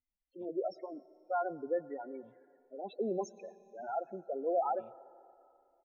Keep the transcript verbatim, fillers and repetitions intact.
الكلمه دي اصلا فعلا بجد يعني ملهاش اي ماسكه، يعني عارف انت اللي هو عارف